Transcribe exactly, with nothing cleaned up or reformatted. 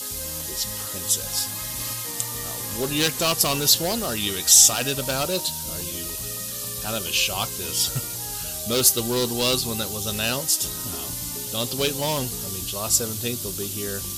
this princess. Uh, what are your thoughts on this one? Are you excited about it? Are you kind of as shocked as most of the world was when it was announced? Uh, don't have to wait long. I mean, July seventeenth will be here